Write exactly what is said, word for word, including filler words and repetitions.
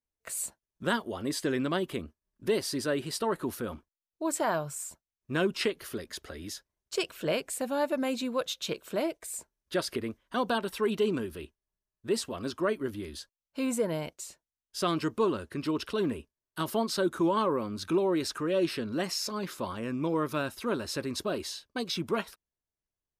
That one is still in the making. This is a historical film. What else? No chick flicks, please. Chick flicks? Have I ever made you watch chick flicks? Just kidding. How about a three D movie? This one has great reviews. Who's in it? Sandra Bullock and George Clooney. Alfonso Cuarón's glorious creation, less sci-fi and more of a thriller set in space. Makes you breath.